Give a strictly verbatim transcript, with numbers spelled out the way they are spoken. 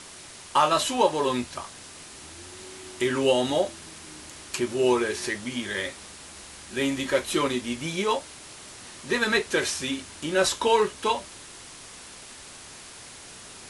alla sua volontà, e l'uomo che vuole seguire le indicazioni di Dio deve mettersi in ascolto